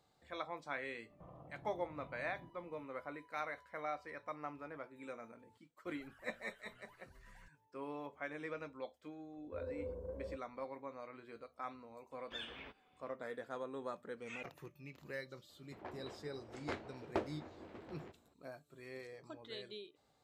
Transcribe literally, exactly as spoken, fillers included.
খেলাখন চাই একো গম নাপায়, একদম গম নাপায়, খালি কার খেলা আছে এটার নাম জানে, বাকীগিলা নাজানে, কি কৰিম। তো ফাইনেলি মানে ব্লগটো আজি বেছি লম্বা কৰিব নোৱাৰিলোঁ, যিহেতু কাম নহ'ল। ঘৰত আহিলোঁ, ঘৰত আহি দেখা পালোঁ বাপৰে বেমাৰ ফুটনি পুৰা একদম চুলিত তেল চেল দি একদম ৰেডি, বাপৰে